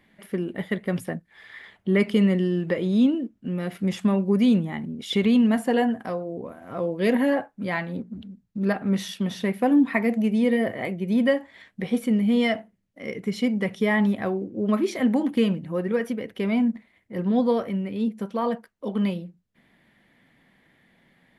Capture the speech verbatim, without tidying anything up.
في الآخر كام سنة، لكن الباقيين ما ف- مش موجودين. يعني شيرين مثلا او او غيرها، يعني لا، مش مش شايفه لهم حاجات جديده جديده بحيث ان هي تشدك يعني. او ومفيش ألبوم كامل. هو دلوقتي بقت كمان الموضة ان ايه، تطلع لك أغنية.